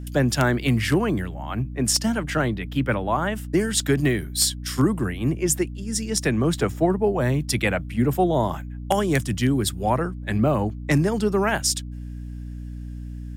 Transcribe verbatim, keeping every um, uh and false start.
Spend time enjoying your lawn instead of trying to keep it alive? There's good news. TruGreen is the easiest and most affordable way to get a beautiful lawn. All you have to do is water and mow, and they'll do the rest.